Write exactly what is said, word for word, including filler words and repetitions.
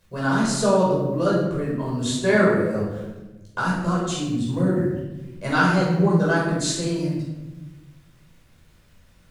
When I saw the blood print on the stairrail, I thought she was murdered, and I had more than I could stand.